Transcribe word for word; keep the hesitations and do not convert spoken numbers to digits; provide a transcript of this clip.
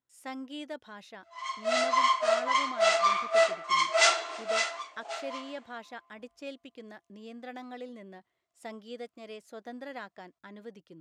സംഗീതഭാഷ ഈണവും താളവുമായി ബന്ധപ്പെട്ടിരിക്കുന്നു, ഇത് അക്ഷരീയഭാഷ അടിച്ചേൽപ്പിക്കുന്ന നിയന്ത്രണങ്ങളിൽ നിന്ന് സംഗീതജ്ഞരെ സ്വതന്ത്രരാക്കാൻ അനുവദിക്കുന്നു.